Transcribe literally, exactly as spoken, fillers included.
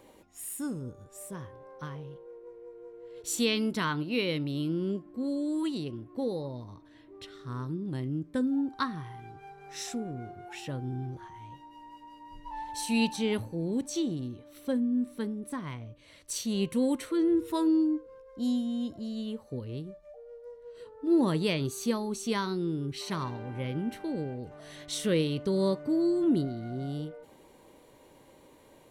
四散哀。仙长月明孤影过，长门灯暗数声来。须知胡骑纷纷在，岂逐春风一一回。莫厌潇湘少人处，水多孤米